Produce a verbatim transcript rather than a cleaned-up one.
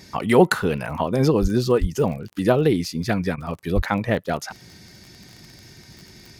好，有可能哈，但是我只是说以这种比较类型像这样的，比如说 content 比较长。